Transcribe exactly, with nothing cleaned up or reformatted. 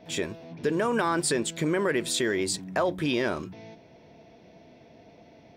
The No Nonsense Commemorative Series L P M